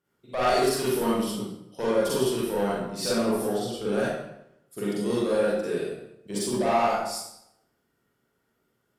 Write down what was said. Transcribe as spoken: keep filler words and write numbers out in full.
bare et skridt foran, du skal prøve at være to skridt foran, især når du er forsvarsspiller, ikke? Fordi du ved godt, at øh, hvis du bare